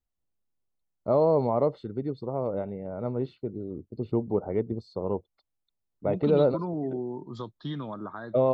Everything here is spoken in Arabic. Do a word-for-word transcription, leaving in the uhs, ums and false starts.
اه ما اعرفش الفيديو بصراحه، يعني انا ماليش في الفوتوشوب والحاجات دي، بس استغربت بعد ممكن كده لا ناس كتير. يكونوا ظابطينه ولا حاجة. اه